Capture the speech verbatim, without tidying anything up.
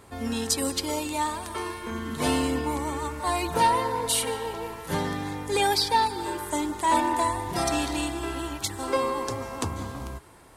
你就这样离我而远去，留下一份淡淡的离愁。